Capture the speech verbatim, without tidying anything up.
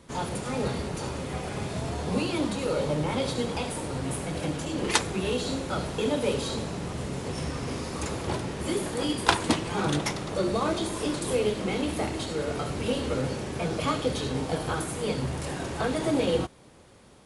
of Thailand. We endure the management excellence and continuous creation of innovation. This leads us to become the largest integrated manufacturer of paper and packaging of ASEAN under the name